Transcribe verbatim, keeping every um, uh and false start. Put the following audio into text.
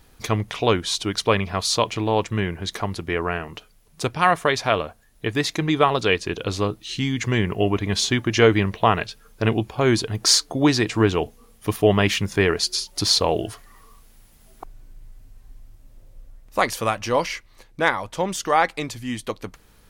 come close to explaining how such a large moon has come to be around. To paraphrase Heller, if this can be validated as a huge moon orbiting a super-Jovian planet, then it will pose an exquisite riddle for formation theorists to solve. Thanks for that, Josh. Now, Tom Scragg interviews Doctor